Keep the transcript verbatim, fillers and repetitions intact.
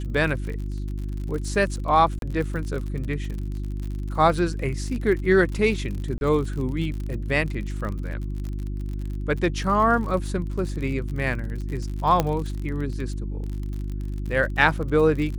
benefits, which sets off the difference of conditions, causes a secret irritation to those who reap advantage from them. But the charm of simplicity of manners is almost irresistible. Their affability